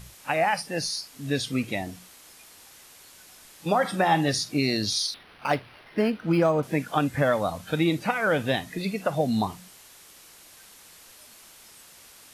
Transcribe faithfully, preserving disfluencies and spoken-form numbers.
I asked this this weekend. March Madness is, I think we all think, unparalleled for the entire event because you get the whole month.